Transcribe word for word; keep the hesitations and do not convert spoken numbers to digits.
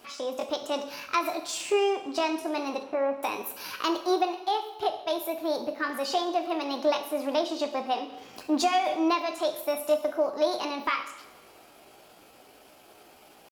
She is depicted as a true gentleman in the purest sense, and even if Pip basically becomes ashamed of him and neglects his relationship with him, Joe never takes this difficultly, and in fact